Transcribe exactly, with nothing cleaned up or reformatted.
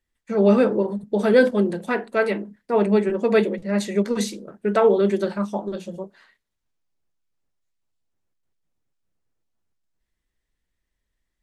就是我会我我很认同你的观观点嘛，那我就会觉得会不会有一天他其实就不行了？就当我都觉得他好的时候，